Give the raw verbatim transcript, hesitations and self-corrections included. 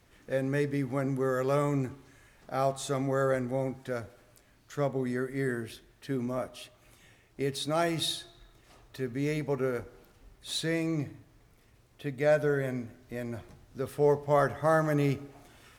And maybe when we're alone out somewhere and won't uh, trouble your ears too much. It's nice to be able to sing together in, in the four-part harmony